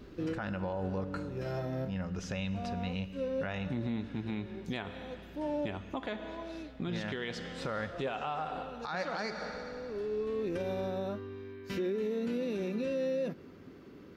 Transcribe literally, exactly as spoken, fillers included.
kind of all look, you know, the same to me, right? Mm-hmm, mm-hmm. Yeah. Yeah. Okay. I'm just yeah. curious. Sorry. Yeah. Uh, I. I